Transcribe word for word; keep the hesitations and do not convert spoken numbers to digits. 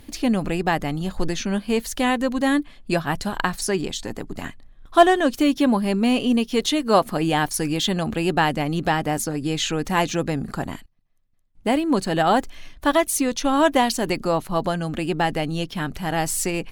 که نمره بدنی خودشون رو حفظ کرده بودن یا حتی افزایش داده بودن. حالا نکته‌ای که مهمه اینه که چه گاوهایی افزایش نمره بدنی بعد از زایش رو تجربه میکنن. در این مطالعات فقط سی و چهار درصد گاوها با نمره بدنی کمتر از سه